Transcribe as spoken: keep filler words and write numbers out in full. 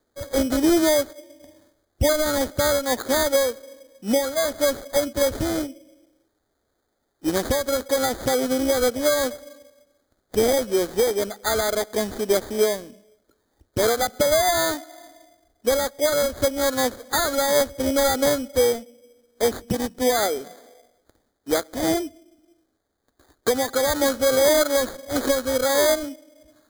individuos puedan estar enojados, molestos entre sí, y nosotros con la sabiduría de Dios, que ellos lleguen a la reconciliación. Pero la pelea de la cual el Señor nos habla es primeramente espiritual. Y aquí, como acabamos de leer, los hijos de Israel